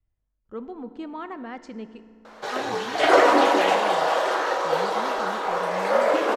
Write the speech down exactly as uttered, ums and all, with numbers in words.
ரொம்ப முக்கியமான மேட்ச் இன்னைக்கு.